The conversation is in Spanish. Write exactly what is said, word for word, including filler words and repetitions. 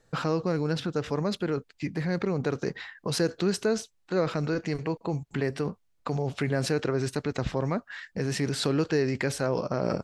trabajado con algunas plataformas, pero qui- déjame preguntarte, o sea, ¿tú estás trabajando de tiempo completo como freelancer a través de esta plataforma? Es decir, ¿solo te dedicas a, a